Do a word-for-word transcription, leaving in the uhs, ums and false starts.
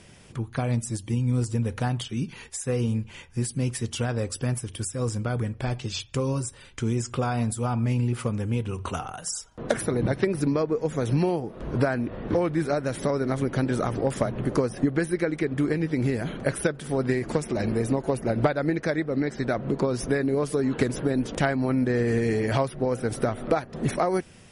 currencies being used in the country, saying this makes it rather expensive to sell Zimbabwean packaged stores to his clients who are mainly from the middle class. Excellent. I think Zimbabwe offers more than all these other Southern African countries have offered, because you basically can do anything here except for the coastline. There's no coastline. But I mean, Kariba makes it up, because then also you can spend time on the houseboats and stuff. But if I were